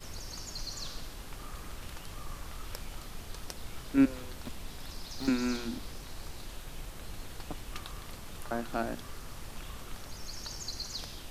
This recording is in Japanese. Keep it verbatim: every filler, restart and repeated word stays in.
うんうんうんはいはい